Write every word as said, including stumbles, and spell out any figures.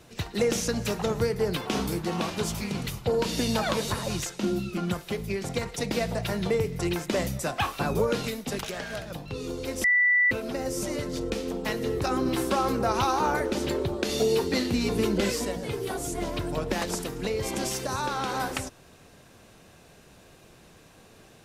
Listen to the rhythm, the rhythm of the street. Open up your eyes, open up your ears. Get together and make things better by working together. It's a message and it comes from the heart. Oh, believe in yourself, for that's the place to start.